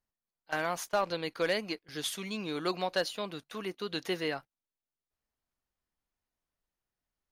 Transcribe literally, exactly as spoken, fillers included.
À l'instar de mes collègues, je souligne l'augmentation de tous les taux de T V A.